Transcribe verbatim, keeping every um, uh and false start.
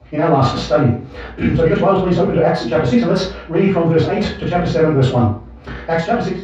in our last study. So just while please open to Acts chapter six, and let's read from verse eight to chapter seven, verse one. Acts chapter six.